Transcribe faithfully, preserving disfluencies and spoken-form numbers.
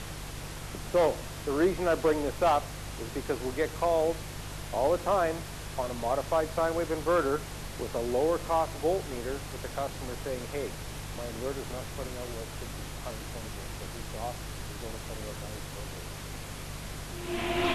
So the reason I bring this up is because we'll get calls all the time on a modified sine wave inverter with a lower cost voltmeter with the customer saying, hey, my inverter's not putting out what should be one hundred twenty volts. So he's off, he's only putting out ninety volts.